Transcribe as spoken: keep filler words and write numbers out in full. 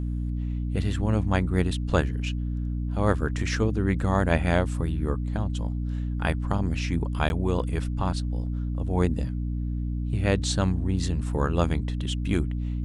It is one of my greatest pleasures. However, to show the regard I have for your counsel, I promise you I will, if possible, avoid them. He had some reason for loving to dispute,